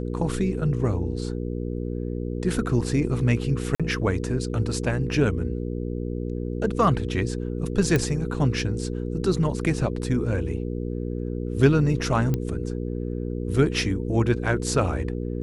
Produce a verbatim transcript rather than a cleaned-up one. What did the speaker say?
coffee and rolls. Difficulty of making French waiters understand German. Advantages of possessing a conscience that does not get up too early. Villainy triumphant. Virtue ordered outside.